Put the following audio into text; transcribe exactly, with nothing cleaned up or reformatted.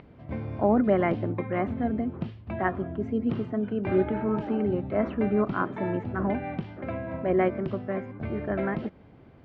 और bell icon को press कर दें ताकि किसी भी किस्म की ब्यूटीफुल सी लेटेस्ट वीडियो आपसे मिस ना हो। बेल आइकन को प्रेस करना